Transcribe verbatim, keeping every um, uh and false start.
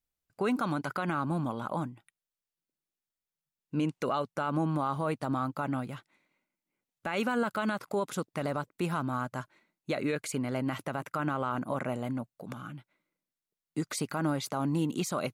Kuinka monta kanaa mummolla on? Minttu auttaa mummoa hoitamaan kanoja. Päivällä kanat kuopsuttelevat pihamaata ja yöksi ne lennähtävät kanalaan orrelle nukkumaan. Yksi kanoista on niin iso,